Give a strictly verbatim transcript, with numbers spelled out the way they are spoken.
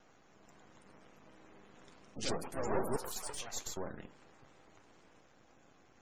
Джой, твой возраст сейчас сексуальный.